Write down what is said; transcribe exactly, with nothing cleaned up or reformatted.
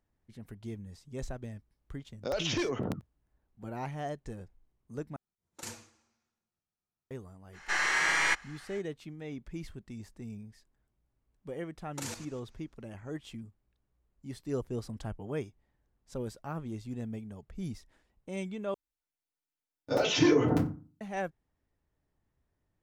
preaching forgiveness. Yes, I've been preaching. That's true. But I had to look my like you say that you made peace with these things, but every time you see those people that hurt you, you still feel some type of way. So it's obvious you didn't make no peace. And you know, that's true. Have